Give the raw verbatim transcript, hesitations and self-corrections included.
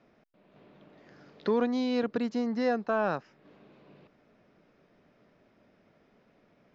турнир претендентов